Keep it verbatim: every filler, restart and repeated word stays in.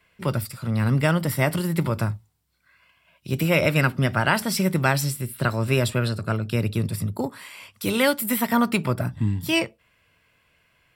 Τίποτα αυτή τη χρονιά, να μην κάνω ούτε θέατρο ούτε τίποτα. Γιατί έβγαινα από μια παράσταση, είχα την παράσταση τη τραγωδία που έπαιζα το καλοκαίρι εκείνου του Εθνικού και λέω ότι δεν θα κάνω τίποτα. Mm. Και